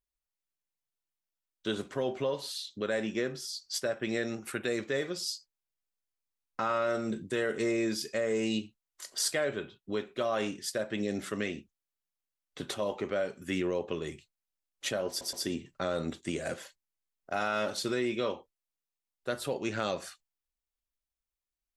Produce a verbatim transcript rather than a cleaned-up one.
There's a Pro Plus with Eddie Gibbs stepping in for Dave Davis. And there is a Scouted with Guy stepping in for me to talk about the Europa League, Chelsea and the E V. Uh, so there you go. That's what we have.